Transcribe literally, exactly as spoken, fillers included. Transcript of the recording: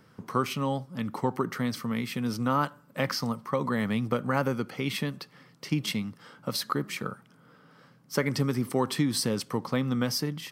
Personal and corporate transformation is not excellent programming, but rather the patient teaching of Scripture. Second Timothy four two says, "Proclaim the message,